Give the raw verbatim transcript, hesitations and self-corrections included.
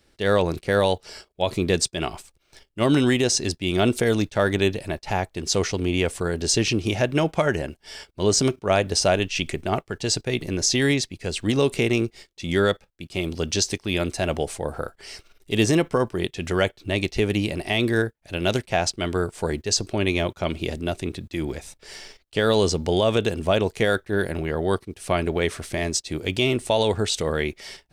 Daryl and Carol Walking Dead spinoff. Norman Reedus is being unfairly targeted and attacked in social media for a decision he had no part in. Melissa McBride decided she could not participate in the series because relocating to Europe became logistically untenable for her. It is inappropriate to direct negativity and anger at another cast member for a disappointing outcome he had nothing to do with. Carol is a beloved and vital character, and we are working to find a way for fans to again follow her story